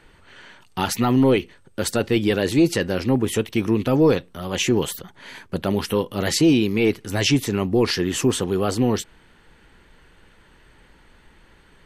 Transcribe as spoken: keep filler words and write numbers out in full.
А основной стратегией развития должно быть все-таки грунтовое овощеводство, потому что Россия имеет значительно больше ресурсов и возможностей